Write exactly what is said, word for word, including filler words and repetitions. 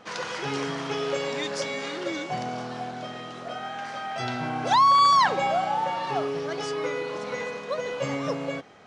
You too. Woo!